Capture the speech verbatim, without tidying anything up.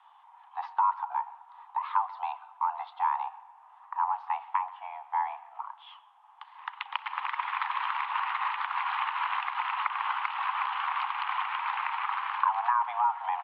the startup that helped me on this journey. And I want to say thank you very much. I will now be welcoming